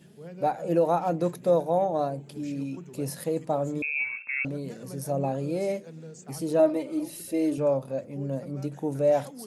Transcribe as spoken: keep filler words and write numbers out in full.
Bah, il aura un doctorant euh, qui, qui serait parmi mes- ses salariés. Et si jamais il fait genre une, une découverte